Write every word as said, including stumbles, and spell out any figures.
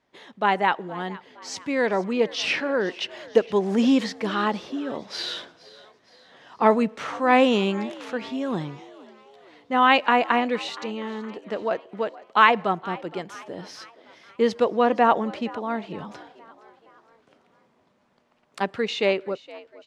by that one Spirit? Are we a church that believes God heals? Are we praying for healing? Now, I, I, I understand that what, what I bump up against this is, but what about when people aren't healed? I appreciate what